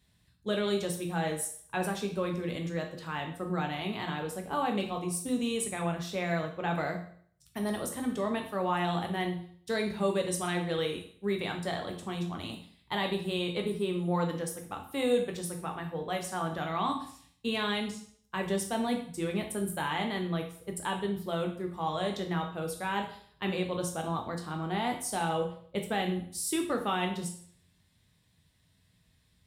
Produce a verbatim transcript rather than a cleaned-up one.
literally just because I was actually going through an injury at the time from running, and I was like, oh, I make all these smoothies, like I want to share, like whatever. And then it was kind of dormant for a while. And then during COVID is when I really revamped it, like twenty twenty. And I became, it became more than just like about food, but just like about my whole lifestyle in general. And I've just been like doing it since then. And like it's ebbed and flowed through college, and now post grad, I'm able to spend a lot more time on it. So it's been super fun just